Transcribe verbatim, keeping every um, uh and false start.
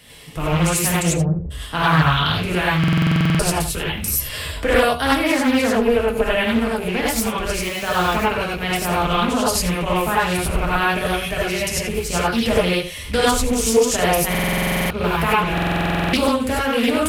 parlant d'anys amunt, uh, durant tots els plens. Però, a més a més, avui recordarem una conversa amb el president de la Cambra de Comerç de l'ONU, el senyor Paul Farias, per parlar de la intel·ligència artificial i també dels cursos que estan a la Cambra. I com cada dilluns